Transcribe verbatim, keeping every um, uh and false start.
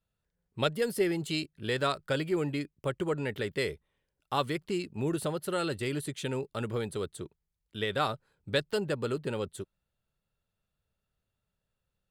మద్యం సేవించి లేదా కలిగి ఉండి పట్టుబడినట్లయితే, ఆ వ్యక్తి మూడు సంవత్సరాల జైలు శిక్షను అనుభవించవచ్చు లేదా బెత్తం దెబ్బలు తినవచ్చు.